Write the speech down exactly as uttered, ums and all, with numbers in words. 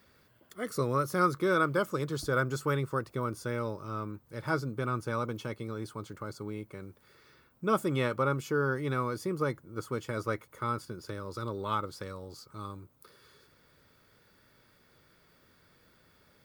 Excellent. Well, that sounds good. I'm definitely interested. I'm just waiting for it to go on sale. Um, it hasn't been on sale. I've been checking at least once or twice a week, and nothing yet. But I'm sure, you know, it seems like the Switch has like constant sales and a lot of sales. Um,